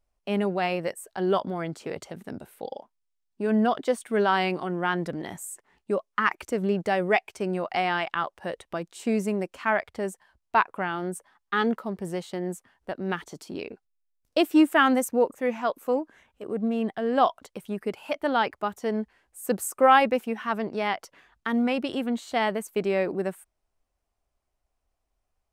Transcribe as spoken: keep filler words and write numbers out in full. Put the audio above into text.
in a way that's a lot more intuitive than before. You're not just relying on randomness, you're actively directing your A I output by choosing the characters, backgrounds, and compositions that matter to you. If you found this walkthrough helpful, it would mean a lot if you could hit the like button, subscribe if you haven't yet, and maybe even share this video with a